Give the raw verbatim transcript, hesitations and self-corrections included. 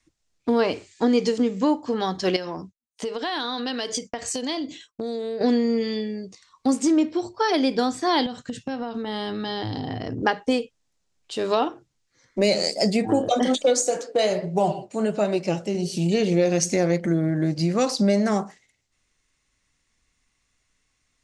Ouais, on est devenus beaucoup moins tolérants. C'est vrai, hein, même à titre personnel, on, on, on se dit, mais pourquoi elle est dans ça alors que je peux avoir ma, ma, ma paix, tu vois? Mais euh, du coup, quand on cherche cette paix, bon, pour ne pas m'écarter du sujet, je vais rester avec le, le divorce. Maintenant,